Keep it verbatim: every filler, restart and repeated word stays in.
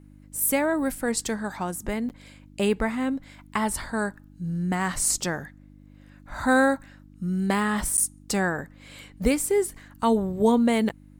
Sarah refers to her husband, Abraham, as her master. Her master. This is a woman